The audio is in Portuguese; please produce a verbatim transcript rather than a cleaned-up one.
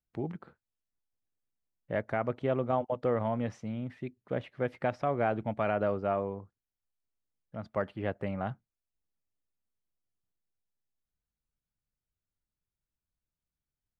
público. E acaba que alugar um motorhome assim, fica, acho que vai ficar salgado comparado a usar o transporte que já tem lá.